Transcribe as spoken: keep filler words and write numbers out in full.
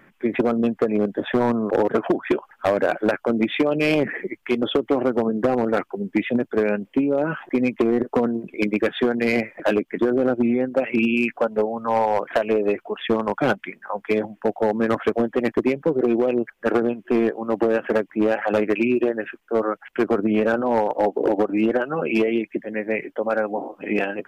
principalmente alimentación o refugio. Ahora, las condiciones que nosotros recomendamos, las condiciones preventivas, tienen que ver con indicaciones al exterior de las viviendas y cuando uno sale de excursión o camping, aunque es un poco menos frecuente en este tiempo, pero igual de repente uno puede hacer actividades al aire libre en el sector precordillerano o, o cordillerano y ahí hay que tener tomar algunas medidas.